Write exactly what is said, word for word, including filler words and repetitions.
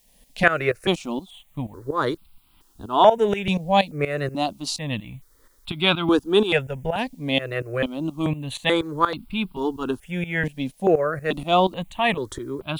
county officials, who were white, and all the leading white men in that vicinity, together with many of the black men and women whom the same white people but a few years before had held a title to as